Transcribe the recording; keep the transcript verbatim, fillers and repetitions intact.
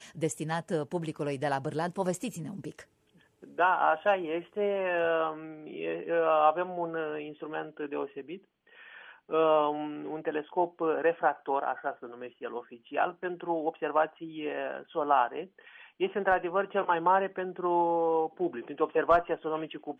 destinat publicului de la Bârlad. Povestiți-ne un pic. Da, așa este. Avem un instrument deosebit, un telescop refractor, așa se numește el oficial, pentru observații solare. Este într-adevăr cel mai mare pentru public, pentru observații astronomice cu